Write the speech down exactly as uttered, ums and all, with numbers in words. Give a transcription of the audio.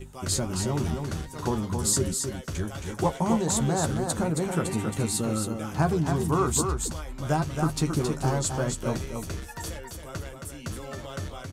Southern Illinois, according to the city. Well, on this matter, it's kind of interesting because uh, having reversed that particular aspect of